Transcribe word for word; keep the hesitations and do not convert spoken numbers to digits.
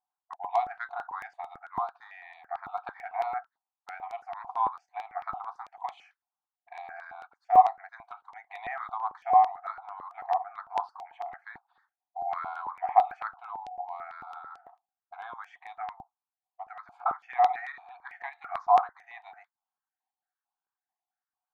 والله دي فكرة كويسة. ده دلوقتي محلات الهناء بقينا غير زمان خالص، تلاقي المحل مثلا تخش اه تدفع لك ميتين تلتمية جنيه ويدوبك شعر ودقن ويقول لك عامل لك ماسك ومش عارف ايه، والمحل شكله روش كده، وانت ما تفهمش يعني ايه حكاية الأسعار الجديدة دي.